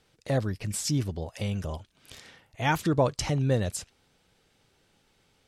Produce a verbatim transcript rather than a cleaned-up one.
every conceivable angle. After about ten minutes,